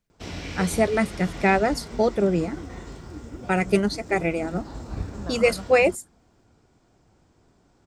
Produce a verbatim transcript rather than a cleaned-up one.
hacer las cascadas otro día para que no sea carrereado. Y Claro. después